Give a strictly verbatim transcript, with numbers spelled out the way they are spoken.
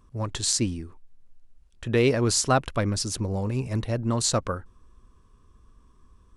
Want to see you. Today I was slapped by Missus Maloney and had no supper.